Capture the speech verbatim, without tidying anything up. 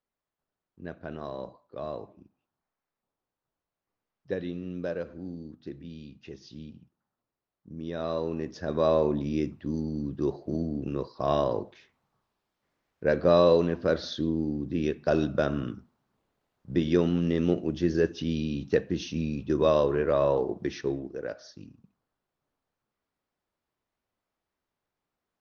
نه پناهگاهی. در این برهوت بی کسی، میان توالی دود و خون و خاک، رگان فرسوده قلبم به یمن معجزتی تپشی دوباره را به شوق رقصی.